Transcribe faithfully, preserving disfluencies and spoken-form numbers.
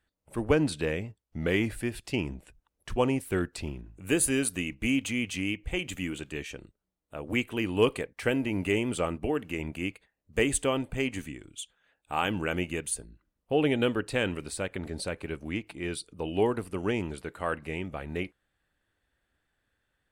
for Wednesday, May fifteenth, twenty thirteen. This is the B G G Page Views edition, a weekly look at trending games on Board Game Geek based on page views. I'm Remy Gibson. Holding at number ten for the second consecutive week is The Lord of the Rings, the card game by Nate